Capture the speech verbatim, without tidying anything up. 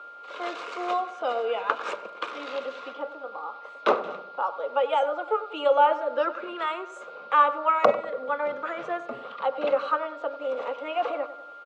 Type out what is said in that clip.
for school, so yeah, these will just be kept in the box, probably. But yeah, those are from Fiola's. They're pretty nice. Uh, if you want to want to read the prices, I paid one hundred something. I think I paid a